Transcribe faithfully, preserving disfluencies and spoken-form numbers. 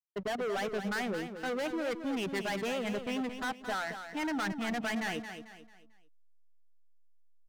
The Double Life of Miley, a regular teenager by day and a famous pop star, Hannah Montana by night.